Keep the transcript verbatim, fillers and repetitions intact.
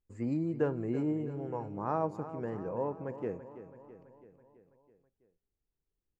Vida mesmo, normal, só que melhor, como é que é?